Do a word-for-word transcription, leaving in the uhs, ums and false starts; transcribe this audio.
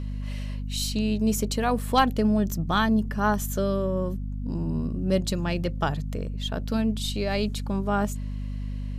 și ni se cereau foarte mulți bani ca să mergem mai departe. Și atunci aici cumva